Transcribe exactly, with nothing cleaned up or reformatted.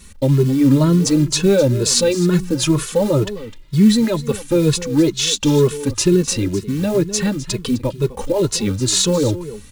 On the new lands in turn, the same methods were followed, using up the first rich store of fertility with no attempt to keep up the quality of the soil.